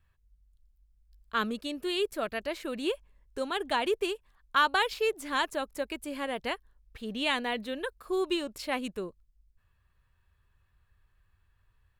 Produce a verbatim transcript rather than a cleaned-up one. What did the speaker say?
আমি কিন্তু এই চটাটা সরিয়ে তোমার গাড়িতে আবার সেই ঝাঁ চকচকে চেহারাটা ফিরিয়ে আনার জন্য খুবই উৎসাহিত।